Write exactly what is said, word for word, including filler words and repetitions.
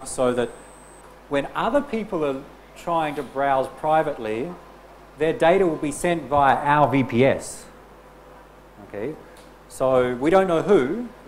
so that when other people are trying to browse privately, their data will be sent via our V P S. Okay, so we don't know who,